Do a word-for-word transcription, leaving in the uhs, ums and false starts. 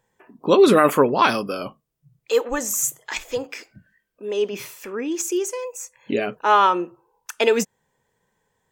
Glow was around for a while, though. It was, I think, maybe three seasons? Yeah. Um, and it was